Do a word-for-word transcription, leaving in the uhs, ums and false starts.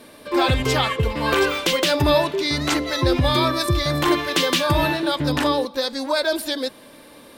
Call them chat too much. With them mouth keep tipping, them always keep flipping them running off the mouth everywhere them see me.